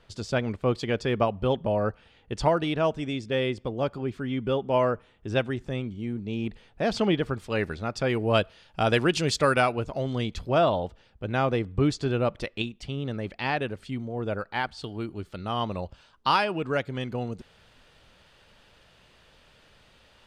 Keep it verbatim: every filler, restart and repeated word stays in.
Just a segment, folks, I got to tell you about Built Bar. It's hard to eat healthy these days, but luckily for you, Built Bar is everything you need. They have so many different flavors, and I'll tell you what, uh, they originally started out with only twelve, but now they've boosted it up to eighteen, and they've added a few more that are absolutely phenomenal. I would recommend going with